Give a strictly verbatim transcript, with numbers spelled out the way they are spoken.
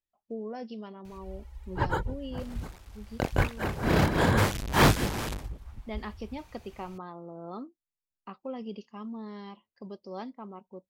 pula gimana mau ngegangguin begitu. Dan akhirnya ketika malam aku lagi di kamar, kebetulan kamarku